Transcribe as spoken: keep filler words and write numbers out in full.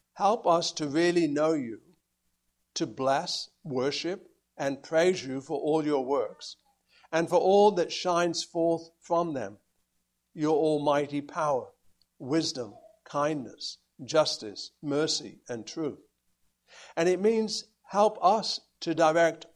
Help us to really know you, to bless, worship, and praise you for all your works, and for all that shines forth from them, your almighty power, wisdom, kindness, justice, mercy, and truth. And it means help us to direct